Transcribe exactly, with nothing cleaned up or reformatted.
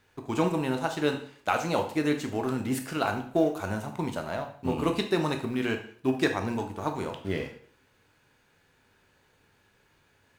고정금리는 사실은 나중에 어떻게 될지 모르는 리스크를 안고 가는 상품이잖아요. 뭐 음. 그렇기 때문에 금리를 높게 받는 거기도 하고요. 예.